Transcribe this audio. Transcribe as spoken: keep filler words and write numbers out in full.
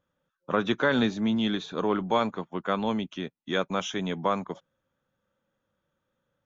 Радикально изменились роль банков в экономике и отношение банков